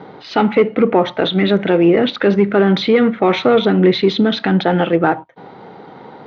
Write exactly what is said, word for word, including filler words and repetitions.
S'han fet propostes més atrevides que es diferencien força dels anglicismes que ens han arribat.